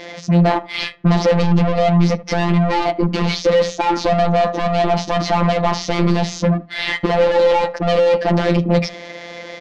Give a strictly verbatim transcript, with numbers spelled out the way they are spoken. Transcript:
Bismillah. Müzevin gibi bir müzik türünü geliştirirsen sonra zaten yavaştan çalmaya başlayabilirsin. Level olarak nereye kadar gitmek